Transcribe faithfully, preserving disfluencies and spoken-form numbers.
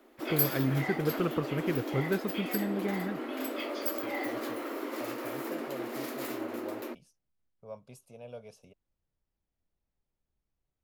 Como al inicio te muestran los personajes y después de eso te enseñan lo que es anime. Sí, de hecho, a diferencia, por ejemplo, como de One Piece. One Piece tiene lo que se llama